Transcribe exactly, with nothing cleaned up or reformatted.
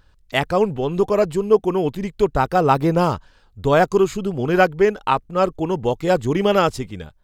Account বন্ধ করার জন্য কোনও অতিরিক্ত টাকা লাগে না। দয়া করে শুধু মনে রাখবেন আপনার কোনও বকেয়া জরিমানা আছে কিনা।